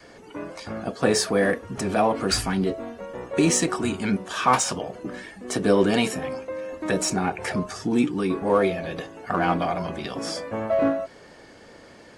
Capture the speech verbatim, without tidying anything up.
a place where developers find it basically impossible to build anything that's not completely oriented around automobiles.